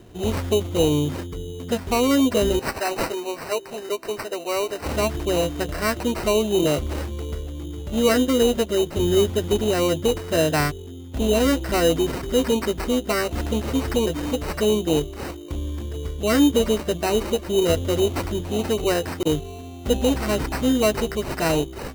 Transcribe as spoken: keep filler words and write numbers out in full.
Listening. The following demonstration will help you look into the world of software for car control units. You unbelievably can move the video a bit further. The error code is split into two bytes consisting of sixteen bits. One bit is the basic unit that each computer works with. The bit has two logical states.